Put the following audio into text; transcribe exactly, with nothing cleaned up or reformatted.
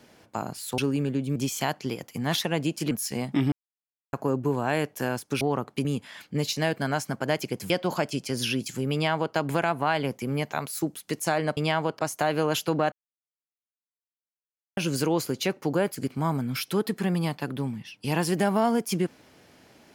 с пожилыми людьми пятьдесят лет. И наши родители, угу. такое бывает, с пожорок, пени, начинают на нас нападать и говорят: вы то хотите сжить, вы меня вот обворовали, ты мне там суп специально, меня вот поставила, чтобы... Даже взрослый человек пугается и говорит: мама, ну что ты про меня так думаешь? Я разве давала тебе...